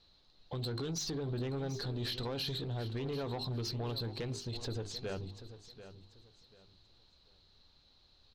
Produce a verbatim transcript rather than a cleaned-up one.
Unter günstigen Bedingungen kann die Streuschicht innerhalb weniger Wochen bis Monate gänzlich zersetzt werden.